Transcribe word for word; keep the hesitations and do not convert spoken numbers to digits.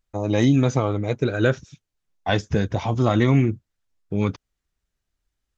ملايين مثلا ولا مئات الالاف، عايز ت- تحافظ عليهم